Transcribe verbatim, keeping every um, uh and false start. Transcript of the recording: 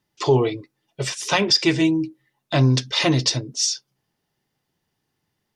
outpouring of thanksgiving and penitence.